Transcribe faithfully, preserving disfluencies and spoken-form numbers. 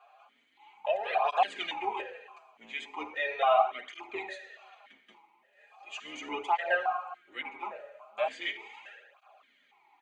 All right, how it's gonna do it? We just put in uh, our toothpicks. The screws are real tight now. Ready to go. That's it.